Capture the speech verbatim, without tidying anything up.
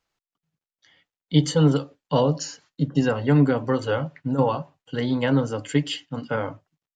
It turns out it is her younger brother, Noah, playing another trick on her.